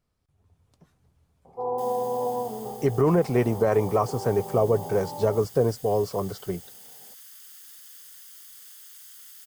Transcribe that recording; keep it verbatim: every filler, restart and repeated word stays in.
A brunette lady wearing glasses and a flowered dress juggles tennis balls on the street.